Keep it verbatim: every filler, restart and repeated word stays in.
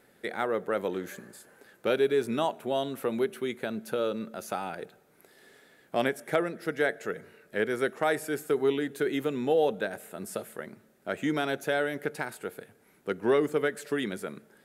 the Arab revolutions, but it is not one from which we can turn aside. On its current trajectory, it is a crisis that will lead to even more death and suffering, a humanitarian catastrophe, the growth of extremism,